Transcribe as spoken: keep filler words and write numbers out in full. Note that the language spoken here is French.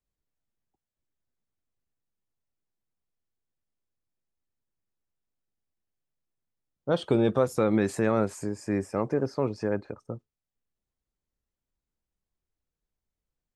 Ah, je connais pas ça, mais c'est c'est c'est c'est intéressant, j'essaierai de faire ça.